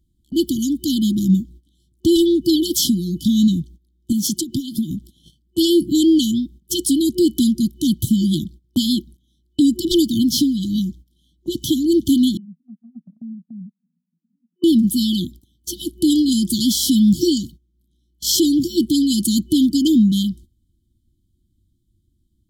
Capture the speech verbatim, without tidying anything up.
你甲人教你嘛嘛，中国咧唱好看呢，但是足歹看。台湾人即阵咧对中国较讨厌。第一，伊根本就甲人抢药啊！我听阮听哩，你毋知啦，即个中药材上好，上好中药材中国拢毋卖。